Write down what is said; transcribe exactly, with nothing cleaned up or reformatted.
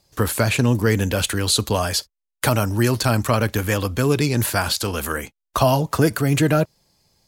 Professional-grade industrial supplies. Count on real-time product availability and fast delivery. Call, click Grainger dot com.